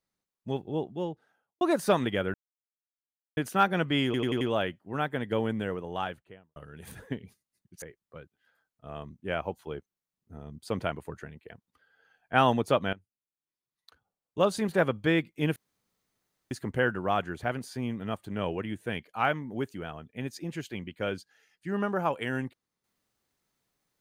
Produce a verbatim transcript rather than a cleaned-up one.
We'll we'll we'll we'll get something together. It's not going to be like we're not going to go in there with a live camera or anything. It's eight, but um, yeah, hopefully um, sometime before training camp. Alan, what's up, man? Love seems to have a big inefficiency compared to Rodgers. Haven't seen enough to know. What do you think? I'm with you, Alan, and it's interesting because if you remember how Aaron